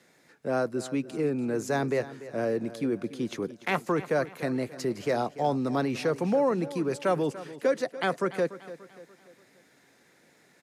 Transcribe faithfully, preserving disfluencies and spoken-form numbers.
Uh, this week in uh, Zambia, uh, Nikiwe Bukichi with Africa Connected here on The Money Show. For more on Nikiwe's travels, go to Africa...